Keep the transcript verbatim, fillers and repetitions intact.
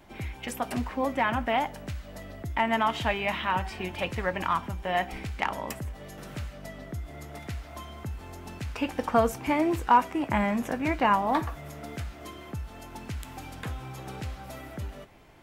Just let them cool down a bit, and then I'll show you how to take the ribbon off of the dowels. Take the clothespins off the ends of your dowel.